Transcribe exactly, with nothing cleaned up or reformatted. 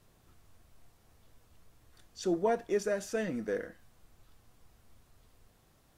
So what is that saying there?